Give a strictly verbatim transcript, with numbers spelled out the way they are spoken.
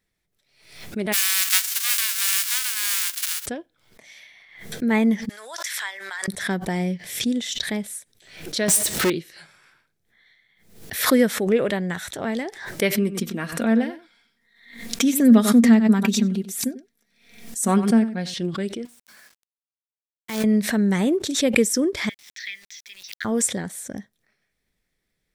Mit mein Notfallmantra bei viel Stress. Just breathe. Früher Vogel oder Nachteule? Definitiv Nachteule. Diesen Wochentag mag ich am liebsten. Sonntag, weil es schön ruhig ist. Ein vermeintlicher Gesundheitstrend, den ich auslasse.